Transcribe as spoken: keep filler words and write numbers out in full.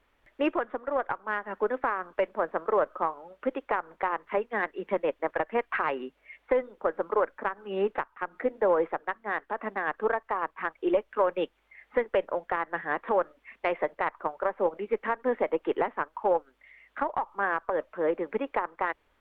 มีผลสำรวจออกมาค่ะคุณผู้ฟังเป็นผลสำรวจของพฤติกรรมการใช้งานอินเทอร์เน็ตในประเทศไทยซึ่งผลสำรวจครั้งนี้จัดทำขึ้นโดยสำนักงานพัฒนาธุรการทางอิเล็กทรอนิกส์ซึ่งเป็นองค์การมหาชนในสังกัดของกระทรวงดิจิทัลเพื่อเศรษฐกิจและสังคมเขาออกมาเปิดเผยถึงพฤติกรรมการ